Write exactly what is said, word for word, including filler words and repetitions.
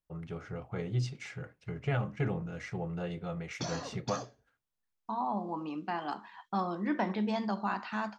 我们就是会一起吃，就是这样，这种的是我们的一个美食的习惯。哦，我明白了。呃，日本这边的话，它